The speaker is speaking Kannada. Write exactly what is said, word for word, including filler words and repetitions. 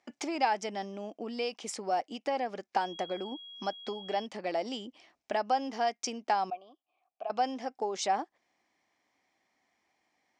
ಪೃಥ್ವಿರಾಜನನ್ನು ಉಲ್ಲೇಖಿಸುವ ಇತರ ವೃತ್ತಾಂತಗಳು ಮತ್ತು ಗ್ರಂಥಗಳಲ್ಲಿ ಪ್ರಬಂಧ ಚಿಂತಾಮಣಿ, ಪ್ರಬಂಧಕೋಶ,